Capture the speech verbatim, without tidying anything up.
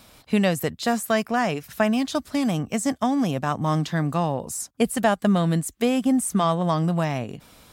who knows that just like life, financial planning isn't only about long-term goals. It's about the moments big and small along the way.